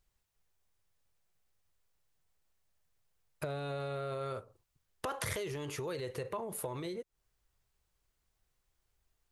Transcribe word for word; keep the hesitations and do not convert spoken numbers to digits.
Euh, Pas très jeune, tu vois, il était pas enfant, mais